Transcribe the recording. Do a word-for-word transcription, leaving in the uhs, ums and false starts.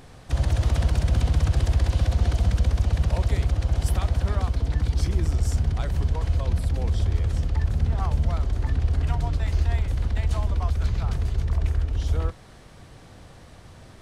Okay, start her up. Jesus, I forgot how small she is. Yeah, well, you know what they say, it ain't all about the size. Sure.